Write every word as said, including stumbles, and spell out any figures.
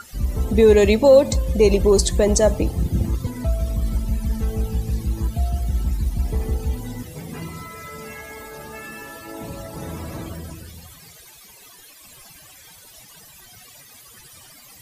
Bureau report, daily post Punjabi.